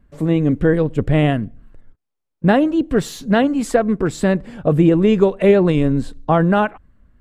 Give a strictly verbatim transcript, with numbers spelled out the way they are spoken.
fleeing Imperial Japan. ninety percent, ninety-seven percent of the illegal aliens are not